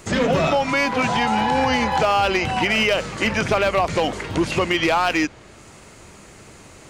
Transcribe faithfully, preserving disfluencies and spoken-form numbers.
Um momento de muita alegria e de celebração. Os familiares